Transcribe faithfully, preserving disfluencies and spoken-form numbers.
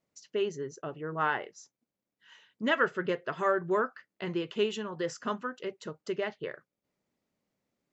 phases of your lives. Never forget the hard work and the occasional discomfort it took to get here.